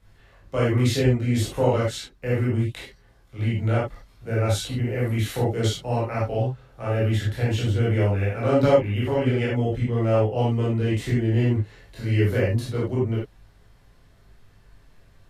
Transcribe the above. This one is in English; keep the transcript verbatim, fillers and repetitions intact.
by resending these products every week leading up, then that's keeping everybody's focus on Apple and everybody's attention is going to be on there. And undoubtedly, you're probably going to get more people now on Monday tuning in to the event that wouldn't have